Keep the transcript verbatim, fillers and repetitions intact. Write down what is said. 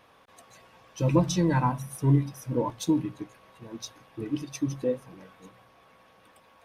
Жолоочийн араас сүүнийх засаг руу очно гэдэг янж тэднийг л ичхүүртэй санагдана.